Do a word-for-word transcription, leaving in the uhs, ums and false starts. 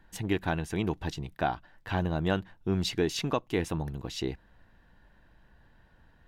생길 가능성이 높아지니까 가능하면 음식을 싱겁게 해서 먹는 것이